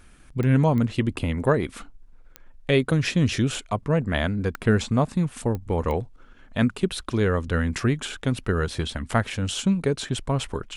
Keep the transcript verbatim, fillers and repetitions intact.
But in a moment he became grave. A conscientious, upright man that cares nothing for Bodo and keeps clear of their intrigues, conspiracies, and factions soon gets his passports.